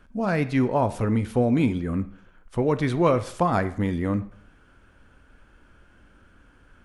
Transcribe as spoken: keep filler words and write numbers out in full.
Why do you offer me four million for what is worth five million?